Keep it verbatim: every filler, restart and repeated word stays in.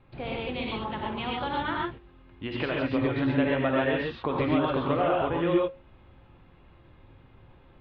que tenemos la comunidad autónoma. Y es que la situación sanitaria en Baleares continúa descontrolada, por ello